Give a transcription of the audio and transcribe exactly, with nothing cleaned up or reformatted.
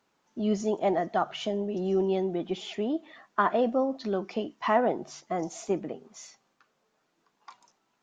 using an adoption reunion registry, are able to locate parents and siblings.